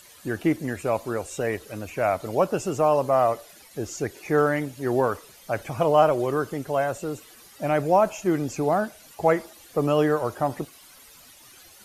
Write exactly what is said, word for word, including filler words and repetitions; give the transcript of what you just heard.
you're keeping yourself real safe in the shop. And what this is all about is securing your work. I've taught a lot of woodworking classes, and I've watched students who aren't quite familiar or comfortable